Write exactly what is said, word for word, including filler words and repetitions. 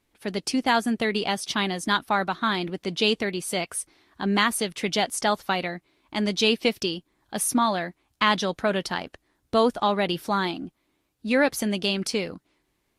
For the two thousand thirty S, China's not far behind with the J thirty-six, a massive trijet stealth fighter, and the J fifty, a smaller, agile prototype, both already flying. Europe's in the game too.